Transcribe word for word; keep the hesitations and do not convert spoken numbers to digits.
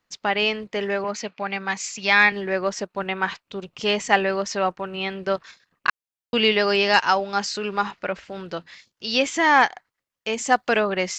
transparente, luego se pone más cian, luego se pone más turquesa, luego se va poniendo azul y luego llega a un azul más profundo. Y esa, esa progresión